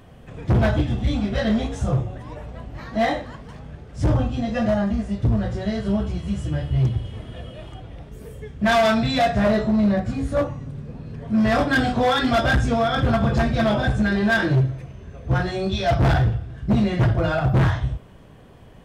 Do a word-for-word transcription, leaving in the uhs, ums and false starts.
Tuna vitu vingi very mixed. Eh? Sio wengine ganda la ndizi tu na telezo, what is this my friend? Nawaambia tarehe kumi na tisa mmeona mikoani mabasi watu wanapochangia mabasi nane nane wanaingia pale. Mimi naenda kulala pale.